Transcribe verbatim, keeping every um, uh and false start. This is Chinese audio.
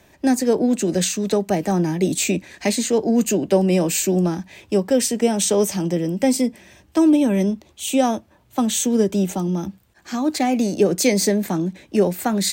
那这个屋主的书都摆到哪里去？还是说屋主都没有书吗？有各式各样收藏的人，但是都没有人需要放书的地方吗？豪宅里有健身房，有放